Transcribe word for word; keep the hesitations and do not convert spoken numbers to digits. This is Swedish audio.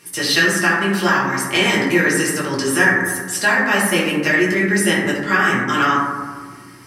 To show-stopping flowers and irresistible desserts, start by saving thirty-three percent with Prime on all